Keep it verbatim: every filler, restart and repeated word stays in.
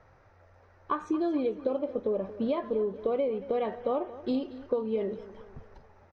Ha sido director de fotografía, productor, editor, actor y co-guionista.